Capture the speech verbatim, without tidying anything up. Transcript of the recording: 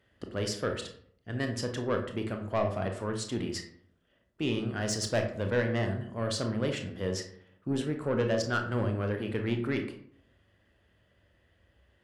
the place first, and then set to work to become qualified for its duties, being, I suspect, the very man, or some relation of his, who was recorded as not knowing whether he could read Greek.